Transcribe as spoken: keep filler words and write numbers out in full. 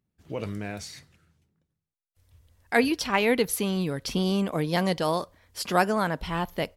What a mess. Are you tired of seeing your teen or young adult struggle on a path that